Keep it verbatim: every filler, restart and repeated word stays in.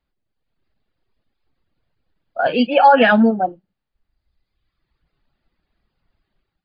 الاي اي عموما.